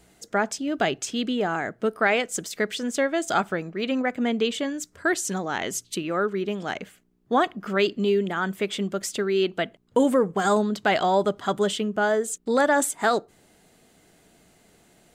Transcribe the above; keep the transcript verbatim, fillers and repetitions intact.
It's brought to you by T B R, Book Riot's subscription service offering reading recommendations personalized to your reading life. Want great new nonfiction books to read, but overwhelmed by all the publishing buzz? Let us help.